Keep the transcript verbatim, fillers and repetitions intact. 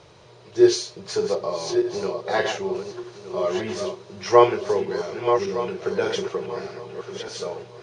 this to the uh, you know actual uh, reason drumming program, you know, the production program. So